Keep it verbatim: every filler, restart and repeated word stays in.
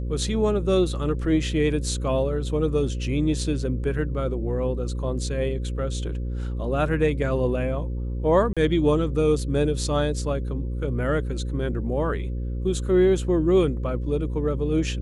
Was he one of those unappreciated scholars, one of those geniuses embittered by the world, as Conseil expressed it, a latter-day Galileo? Or maybe one of those men of science like America's Commander Maury, whose careers were ruined by political revolution?